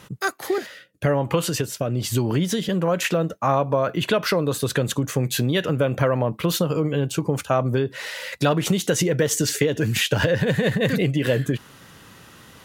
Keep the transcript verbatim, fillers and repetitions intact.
Ah, cool. Paramount Plus ist jetzt zwar nicht so riesig in Deutschland, aber ich glaube schon, dass das ganz gut funktioniert. Und wenn Paramount Plus noch irgendeine Zukunft haben will, glaube ich nicht, dass sie ihr bestes Pferd im Stall in die Rente